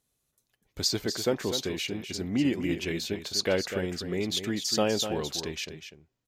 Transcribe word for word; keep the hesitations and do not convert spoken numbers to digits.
Pacific Central Station is immediately adjacent to SkyTrain's Main Street Science World station.